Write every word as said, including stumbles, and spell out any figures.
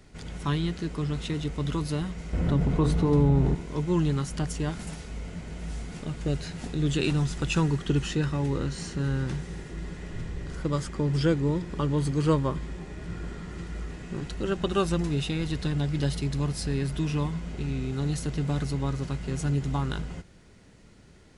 Fajnie, tylko że jak się jedzie po drodze, to po prostu ogólnie na stacjach, akurat ludzie idą z pociągu, który przyjechał z chyba z Kołobrzegu albo z Gorzowa. No, tylko że po drodze, mówię, się jedzie, to jednak widać, tych dworcy jest dużo i no niestety bardzo, bardzo takie zaniedbane.